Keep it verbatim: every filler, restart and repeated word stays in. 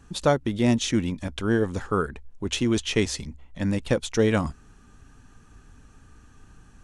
Stock began shooting at the rear of the herd, which he was chasing, and they kept straight on.